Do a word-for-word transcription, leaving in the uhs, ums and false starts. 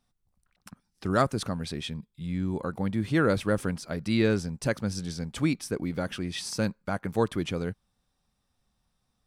throughout this conversation, you are going to hear us reference ideas and text messages and tweets that we've actually sent back and forth to each other.